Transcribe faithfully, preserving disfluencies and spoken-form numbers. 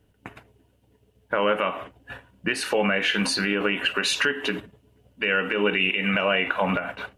However, this formation severely restricted their ability in melee combat.